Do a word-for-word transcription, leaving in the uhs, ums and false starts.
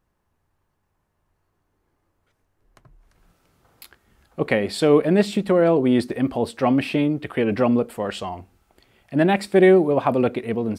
Okay, so in this tutorial we used the Impulse drum machine to create a drum loop for our song. In the next video we'll have a look at Ableton